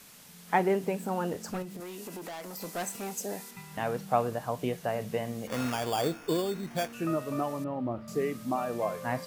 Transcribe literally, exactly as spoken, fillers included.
I didn't think someone at twenty-three would be diagnosed with breast cancer. I was probably the healthiest I had been in my life. Early detection of a melanoma saved my life. And I